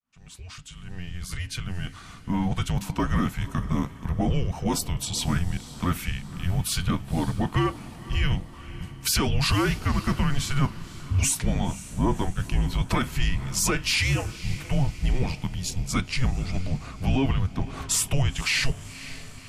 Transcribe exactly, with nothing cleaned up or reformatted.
слушателями и зрителями вот эти вот фотографии, когда рыболовы хвастаются своими трофеями. И вот сидят два рыбака, и вся лужайка, на которой они сидят, устлана, да, там какими-нибудь вот трофеями. Зачем? Никто не может объяснить, зачем нужно было вылавливать там сто этих щук.